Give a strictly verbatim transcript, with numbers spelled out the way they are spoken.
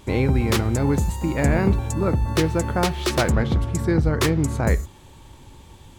Alien, oh no, is this the end? Look, there's a crash site, my ship's pieces are in sight.